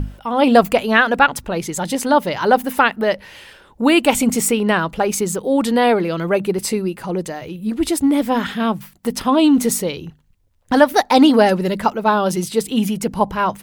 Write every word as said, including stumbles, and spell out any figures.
I love getting out and about to places. I just love it. I love the fact that we're getting to see now places that ordinarily on a regular two-week holiday you would just never have the time to see. I love that anywhere within a couple of hours is just easy to pop out